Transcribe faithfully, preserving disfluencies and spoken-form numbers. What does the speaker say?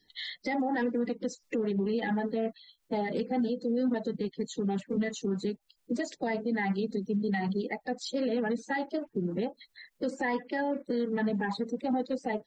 যেমন আমি তোমাকে একটা স্টোরি বলি। আমাদের এখানে তুমিও হয়তো দেখেছো বা শুনেছো যে জাস্ট কয়েকদিন আগে, দুই তিন দিন আগে একটা ছেলে মানে সাইকেল কিনবে, তো সাইকেল মানে বাসা থেকে হয়তো সাইকেল